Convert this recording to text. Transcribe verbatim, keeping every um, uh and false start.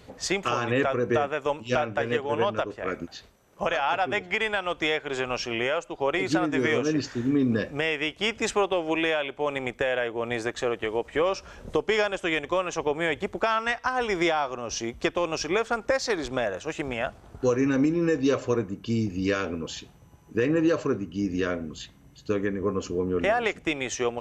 Σύμφωνοι, ναι, τα, πρέπει, τα, δεδο... τα, τα γεγονότα πια. Ωραία, άρα δεν κρίναν ότι έχριζε νοσηλείας, του χορήγησαν αντιβίωση. Στιγμή, ναι. Με ειδική της πρωτοβουλία, λοιπόν, η μητέρα, οι γονείς, δεν ξέρω κι εγώ ποιος, το πήγανε στο Γενικό Νοσοκομείο εκεί που κάνανε άλλη διάγνωση και το νοσηλεύσαν τέσσερις μέρες, όχι μία. Μπορεί να μην είναι διαφορετική η διάγνωση. Δεν είναι διαφορετική η διάγνωση στο Γενικό Νοσοκομείο. Ε, άλλη εκτίμηση όμως.